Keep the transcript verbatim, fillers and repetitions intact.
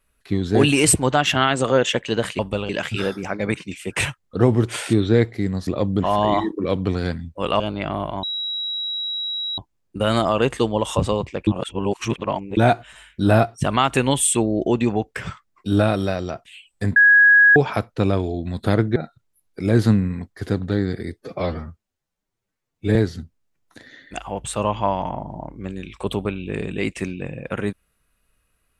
قول لي كيوزاكي. اسمه ده عشان انا عايز اغير شكل دخلي. الاب الغني الاخيره دي عجبتني الفكره. روبرت كيوزاكي، نص الاب الفقير اه، والاب الغني. والاغاني اه اه. ده انا قريت له ملخصات لكن ما قريتلوش درام ده. لا لا سمعت نص واوديو بوك. لا لا لا، انت حتى لو مترجم لازم الكتاب ده يتقرا، لازم. لا هو بصراحه من الكتب اللي لقيت ال- الريت